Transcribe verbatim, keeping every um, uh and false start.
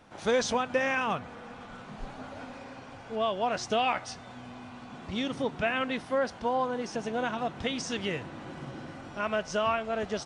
First one down. Well, what a start. Beautiful boundary first ball, and then he says, I'm going to have a piece of you. Ahmadzai, I'm going to just